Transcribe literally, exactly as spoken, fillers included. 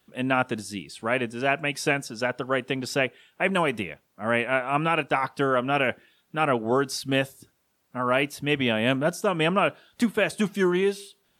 and not the disease, right? Does that make sense? Is that the right thing to say? I have no idea, all right? I, I'm not a doctor. I'm not a not a wordsmith, all right? Maybe I am. That's not me. I'm not too fast, too furious.